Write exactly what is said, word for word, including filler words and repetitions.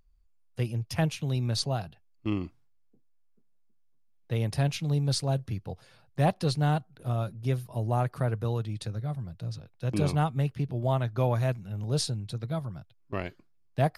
They intentionally misled. Hmm. They intentionally misled people. That does not uh, give a lot of credibility to the government, does it? That does no. not make people want to go ahead and listen to the government. Right. That